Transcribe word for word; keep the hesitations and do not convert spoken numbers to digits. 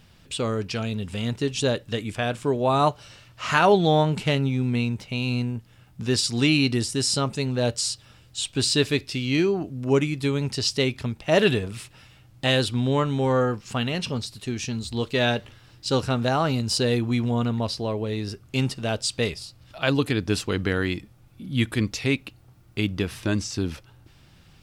are a giant advantage that, that you've had for a while. How long can you maintain this lead? Is this something that's specific to you? What are you doing to stay competitive as more and more financial institutions look at Silicon Valley and say, we want to muscle our ways into that space? I look at it this way, Barry. You can take a defensive